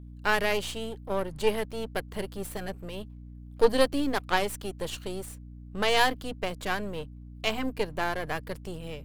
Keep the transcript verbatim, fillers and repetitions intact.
آرائشی اور جہتی پتھر کی صنعت میں قدرتی نقائص کی تشخیص معیار کی پہچان میں اہم کردار ادا کرتی ہے۔